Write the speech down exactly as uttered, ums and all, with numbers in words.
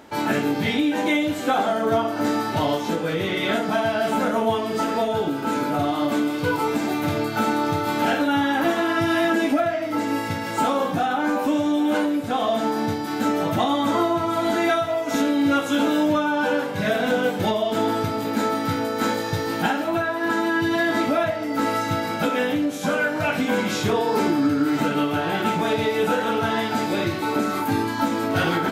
And beat against a rock, wash away a past where once a boat was on. Atlantic waves, so powerful and tall, upon the ocean not so wide could walk. Atlantic waves, against the rocky shores.